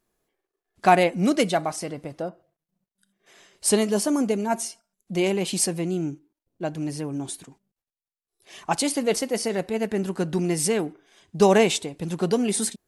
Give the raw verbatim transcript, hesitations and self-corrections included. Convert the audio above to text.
care nu degeaba se repetă, să ne lăsăm îndemnați de ele și să venim la Dumnezeul nostru. Aceste versete se repete pentru că Dumnezeu dorește, pentru că Domnul Iisus